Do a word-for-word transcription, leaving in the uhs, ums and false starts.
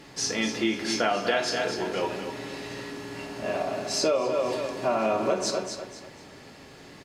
This antique style desk that we're building. Uh, so uh, let's. let's